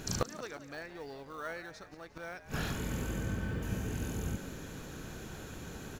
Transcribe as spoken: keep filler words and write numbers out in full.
Don't you have like a manual override or something like that?